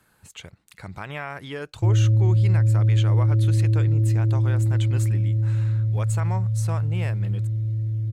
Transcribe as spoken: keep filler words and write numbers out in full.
Kampania je trošku jinak zabiežała, a co si to iniciátori snadź myslili. Od samo so nie menuje.